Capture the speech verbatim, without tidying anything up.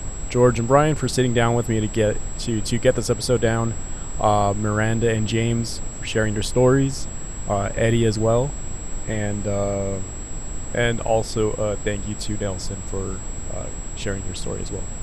George and Brian for sitting down with me to get to to get this episode down. Uh, Miranda and James for sharing their stories. Uh, Eddie as well, and uh, and also uh, thank you to Nelson for uh, sharing your story as well.